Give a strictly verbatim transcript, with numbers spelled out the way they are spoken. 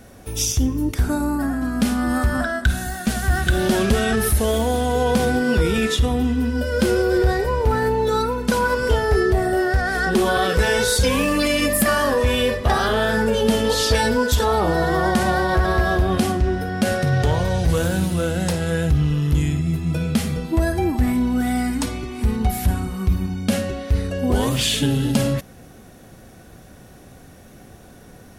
心痛。无论风雨中，无论网络多冰冷，我的心里早已把你深种。我问问雨，我问问风，我是